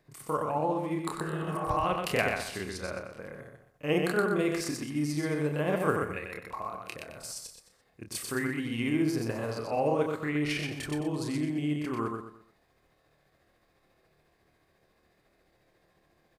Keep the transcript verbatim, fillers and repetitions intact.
For all of you creative podcasters out there, Anchor makes it easier than ever to make a podcast. It's free to use and has all the creation tools you need to re-